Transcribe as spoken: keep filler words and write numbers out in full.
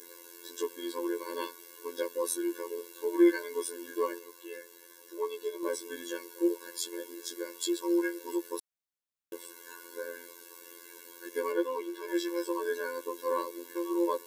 친척들이 서울에 많아 혼자 버스를 타고 서울을 가는 것은 일도 아니었기에 부모님께는 말씀드리지 않고 아침에 일찌감치 서울행 고속버스를 탔습니다. 네. 그때만 해도 인터넷이 활성화되지 않았던 터라 우편으로